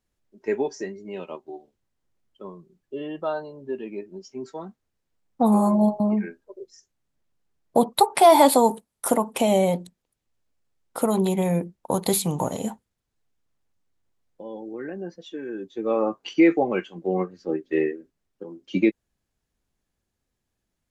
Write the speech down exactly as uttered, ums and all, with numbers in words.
데브옵스 엔지니어라고 좀 일반인들에게는 생소한 그런 어, 일을 하고 있어. 어떻게 해서 그렇게 그런 일을 얻으신 거예요? 어, 원래는 사실 제가 기계공을 전공을 해서 이제 좀 기계